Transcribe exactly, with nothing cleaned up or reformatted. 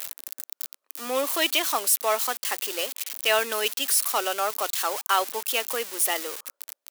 মোৰ সৈতে সংস্পৰ্শত থাকিলে তেওঁৰ নৈতিক স্খলনৰ কথাও আওপকীয়াকৈ বুজালো।